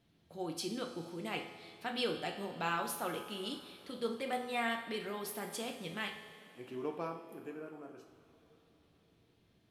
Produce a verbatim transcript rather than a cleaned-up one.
khối chiến lược của khối này. Phát biểu tại cuộc họp báo sau lễ ký, Thủ tướng Tây Ban Nha Pedro Sánchez nhấn mạnh.